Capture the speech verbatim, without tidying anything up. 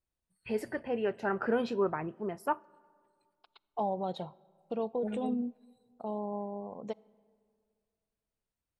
데스크 테리어처럼 그런 식으로 많이 꾸몄어? 어, 맞아. 그러고 오. 좀, 어, 네.